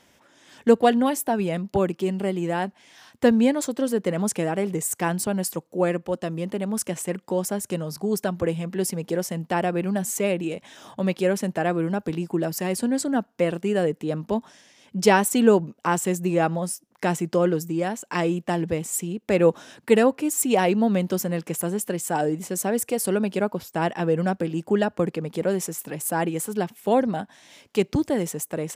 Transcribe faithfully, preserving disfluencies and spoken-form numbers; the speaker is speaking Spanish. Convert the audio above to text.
lo cual no está bien porque en realidad también nosotros le tenemos que dar el descanso a nuestro cuerpo, también tenemos que hacer cosas que nos gustan. Por ejemplo, si me quiero sentar a ver una serie o me quiero sentar a ver una película, o sea, eso no es una pérdida de tiempo. Ya si lo haces, digamos, casi todos los días, ahí tal vez sí, pero creo que si hay momentos en el que estás estresado y dices, ¿sabes qué? Solo me quiero acostar a ver una película porque me quiero desestresar y esa es la forma que tú te desestresas.